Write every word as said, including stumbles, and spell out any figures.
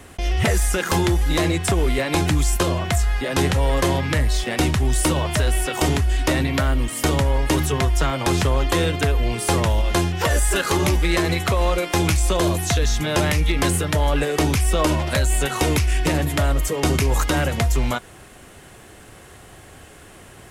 حس خوب یعنی تو، یعنی دوستات، یعنی آرامش، یعنی بوسات. حس خوب یعنی من اوستا و تو تنها شاگرد اون سال. حس خوب یعنی کار پولساز، چشم رنگی مثل مال روسا. حس خوب یعنی من و تو و دخترمون تو من